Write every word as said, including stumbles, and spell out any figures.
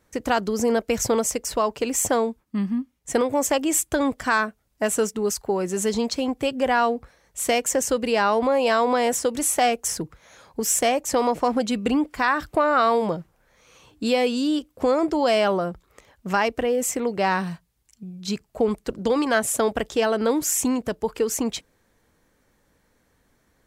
se traduzem na persona sexual que eles são. Uhum. Você não consegue estancar essas duas coisas. A gente é integral. Sexo é sobre alma e alma é sobre sexo. O sexo é uma forma de brincar com a alma. E aí, quando ela vai para esse lugar de dominação para que ela não sinta, porque eu senti